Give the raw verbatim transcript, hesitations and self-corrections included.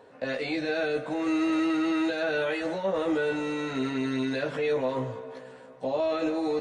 أإذا كنا عظاما نخرة قالوا